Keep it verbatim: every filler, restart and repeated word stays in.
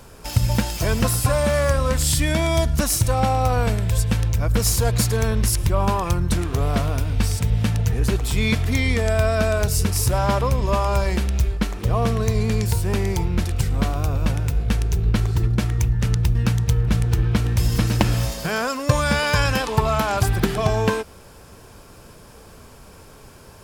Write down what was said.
And the sailors shoot the stars. Have the sextants gone to rust? Is a G P S and satellite the only thing to trust? And when at last the cold